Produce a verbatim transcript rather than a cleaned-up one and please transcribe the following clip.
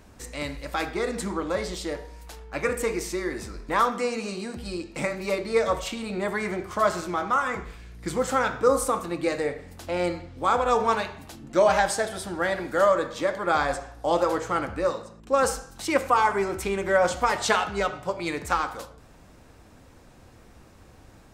And if I get into a relationship, I gotta take it seriously. Now I'm dating a Yuki, and the idea of cheating never even crosses my mind because we're trying to build something together, and why would I wanna go have sex with some random girl to jeopardize all that we're trying to build? Plus, she a fiery Latina girl, she'll probably chop me up and put me in a taco.